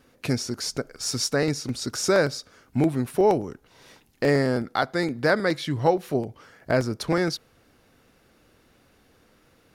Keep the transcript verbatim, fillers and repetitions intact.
can su- sustain some success moving forward. And I think that makes you hopeful as a Twins